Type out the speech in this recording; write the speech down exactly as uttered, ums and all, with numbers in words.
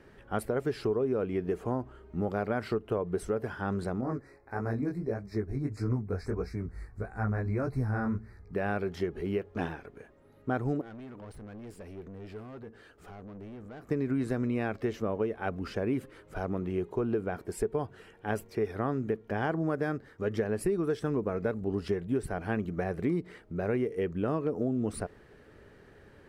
از طرف شورای عالی دفاع مقرر شد تا به صورت همزمان عملیاتی در جبهه جنوب داشته باشیم و عملیاتی هم در جبهه غرب. مرحوم امیر قاسم علی ظهیرنژاد فرمانده وقت نیروی زمینی ارتش و آقای ابوشریف فرمانده کل وقت سپاه از تهران به غرب اومدن و جلسه گذاشتن با برادر بروجردی و سرهنگ بدری برای ابلاغ اون مص...